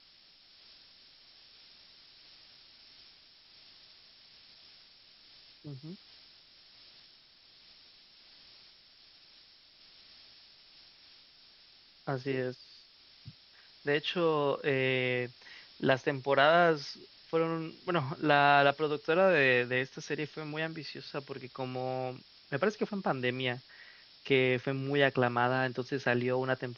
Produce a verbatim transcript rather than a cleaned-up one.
Ujú. Así es. De hecho, eh, las temporadas fueron, bueno, la, la productora de, de esta serie fue muy ambiciosa porque como, me parece que fue en pandemia, que fue muy aclamada, entonces salió una temporada